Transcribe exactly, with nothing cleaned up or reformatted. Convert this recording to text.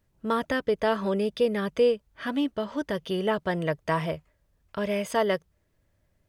माता पिता होने के नाते हमें बहुत अकेलापन लगता है और ऐसा लग